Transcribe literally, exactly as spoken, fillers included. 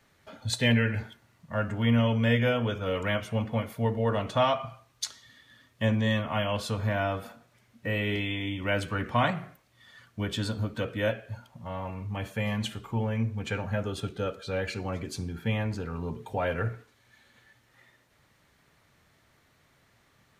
a standard Arduino Mega with a Ramps one point four board on top. And then I also have a Raspberry Pi, which isn't hooked up yet. Um, my fans for cooling, which I don't have those hooked up because I actually want to get some new fans that are a little bit quieter.